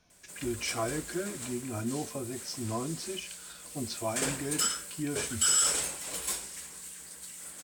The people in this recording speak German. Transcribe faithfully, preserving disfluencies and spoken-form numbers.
Spielt Schalke gegen Hannover sechsundneunzig und zwar in Gelsenkirchen.